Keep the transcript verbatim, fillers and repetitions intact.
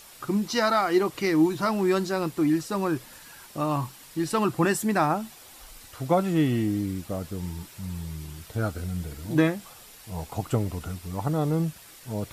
금지하라 이렇게 우상호 위원장은 또 일성을 어, 일성을 보냈습니다. 두 가지가 좀 음, 돼야 되는데요. 네. 어, 걱정도 되고요. 하나는 어,